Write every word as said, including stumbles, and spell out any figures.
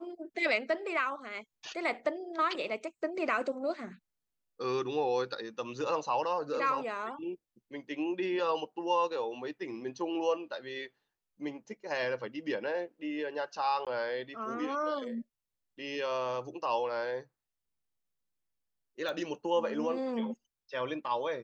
Thế bạn tính đi đâu hả? Tức là tính nói vậy là chắc tính đi đâu trong nước hả? Ừ đúng rồi, tại tầm giữa tháng sáu đó, giữa Đi tháng đâu sáu vậy? tính, mình tính đi ờ, một tour kiểu mấy tỉnh miền Trung luôn, tại vì mình thích hè là phải đi biển ấy, đi ờ, Nha Trang này, đi Phú Yên này, À, đi ờ, Vũng Tàu này, ý là đi một tour vậy luôn, kiểu ừ. trèo lên tàu ấy,